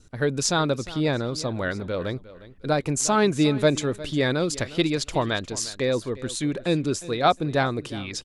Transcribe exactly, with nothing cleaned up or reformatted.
I heard the sound of a piano somewhere in the building, and I consigned the inventor of pianos to hideous torment as scales were pursued endlessly up and down the keys.